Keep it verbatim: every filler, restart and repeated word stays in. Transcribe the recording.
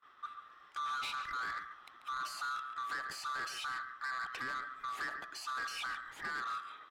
Fixation.